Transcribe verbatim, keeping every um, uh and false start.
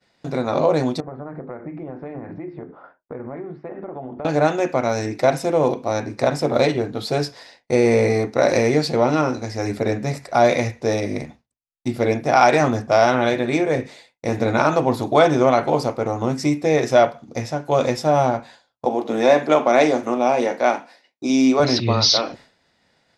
entrenadores, muchas personas que practiquen y hacen ejercicio, pero no hay un centro como tal grande para dedicárselo, para dedicárselo a ellos. Entonces, eh, pra- ellos se van a, hacia diferentes, a- este, diferentes áreas donde están al aire libre, entrenando por su cuenta y toda la cosa, pero no existe esa, esa, co- esa oportunidad de empleo para ellos, no la hay acá. Y bueno, y Así con es. acá.